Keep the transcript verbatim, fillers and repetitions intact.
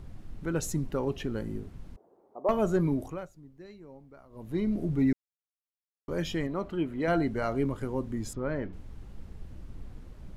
ולסמטאות של העיר. הבר הזה מאוכלס מדי יום בערבים וביהודים, שאינו טריוויאלי בערים אחרות בישראל.